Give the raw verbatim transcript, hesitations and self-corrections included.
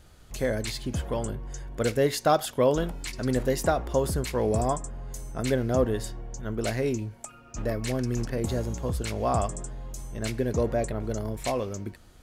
care. I just keep scrolling. But if they stop scrolling, I mean, if they stop posting for a while, I'm gonna notice and I'll be like, hey, that one meme page hasn't posted in a while, and I'm gonna go back and I'm gonna unfollow them.